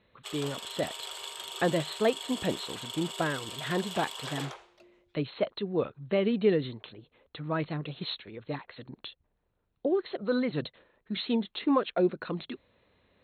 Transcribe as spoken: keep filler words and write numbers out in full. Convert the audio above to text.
being upset, and their slates and pencils had been found and handed back to them, they set to work very diligently to write out a history of the accident, all except the lizard, who seemed too much overcome to do